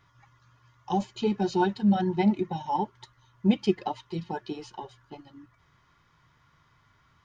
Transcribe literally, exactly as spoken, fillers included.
Aufkleber sollte man, wenn überhaupt, mittig auf D V Ds aufbringen.